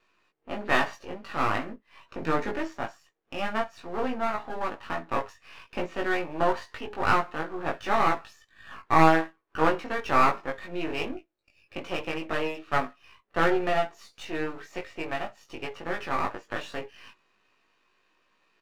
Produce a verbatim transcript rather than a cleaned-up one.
invest in time to build your business. And that's really not a whole lot of time, folks, considering most people out there who have jobs are going to their job, they're commuting. It can take anybody from thirty minutes to sixty minutes to get to their job, especially